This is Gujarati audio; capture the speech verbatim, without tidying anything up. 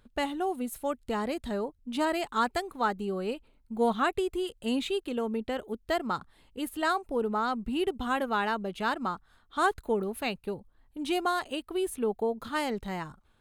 પહેલો વિસ્ફોટ ત્યારે થયો જ્યારે આતંકવાદીઓએ ગુવાહાટીથી એંશી કિલોમીટર ઉત્તરમાં ઇસ્લામપુરમાં ભીડભાડવાળા બજારમાં હાથગોળો ફેંક્યો, જેમાં એકવીસ લોકો ઘાયલ થયા.